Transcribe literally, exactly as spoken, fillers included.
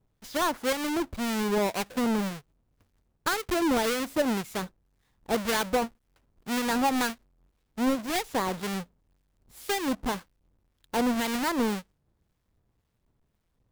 Srafoɔ no mu pii wɔ ɔko no mu. Ampemu a yɛnsɛ misa. Abrabɔ. Nina homa. Nidie saadwene. Senipa. Anuhanehane.